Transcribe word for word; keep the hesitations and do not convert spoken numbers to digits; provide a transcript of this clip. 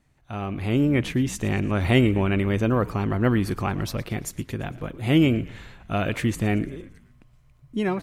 Um, hanging a tree stand, like hanging one anyways. I know a climber. I've never used a climber, so I can't speak to that. But hanging uh, a tree stand, you know,